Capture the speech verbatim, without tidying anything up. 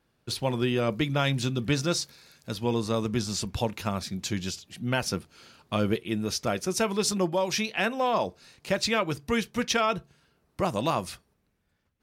Just one of the uh, big names in the business, as well as uh, the business of podcasting too, just massive over in the States. Let's have a listen to Walshy and Lyle catching up with Bruce Pritchard, Brother Love.